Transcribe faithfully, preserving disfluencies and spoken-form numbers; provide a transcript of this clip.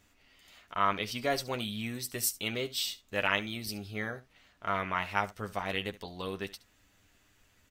Um, if you guys want to use this image that I'm using here, um, I have provided it below the